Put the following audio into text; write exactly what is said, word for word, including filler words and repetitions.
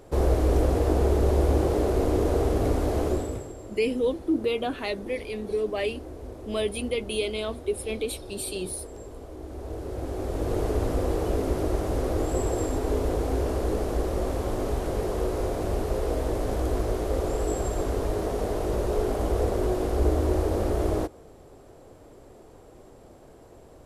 They hope to get a hybrid embryo by merging the D N A of different species.